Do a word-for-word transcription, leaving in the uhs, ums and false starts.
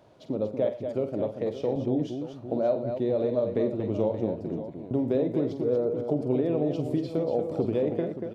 Maar dat krijg je terug en dat geeft zo'n boost om elke keer alleen maar betere bezorgingen te doen. We doen wekelijks, uh, controleren we onze fietsen op gebreken.